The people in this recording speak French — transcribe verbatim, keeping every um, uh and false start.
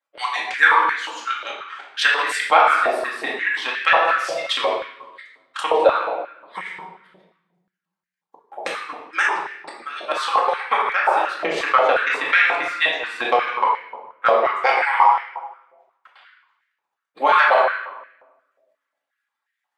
on est bien, mais sur ce groupe, j'apprécie pas, c'est nul, j'aime pas l'apprécier, tu vois. Trop bizarre. Même, sur le podcast, c'est que je sais pas, j'apprécie pas les signes, je sais pas pourquoi. Ouais, d'accord.